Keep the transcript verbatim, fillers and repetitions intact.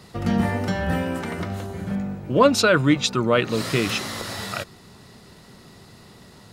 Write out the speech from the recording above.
Once I've reached the right location,